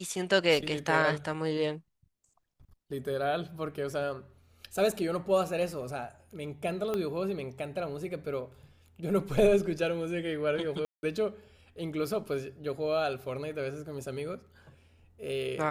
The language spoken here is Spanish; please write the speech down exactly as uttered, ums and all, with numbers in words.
Y siento que, Sí, que está, literal. está muy bien. Literal, porque, o sea, sabes que yo no puedo hacer eso. O sea, me encantan los videojuegos y me encanta la música, pero yo no puedo escuchar música y jugar videojuegos. De hecho, incluso, pues yo juego al Fortnite a veces con mis amigos. eh,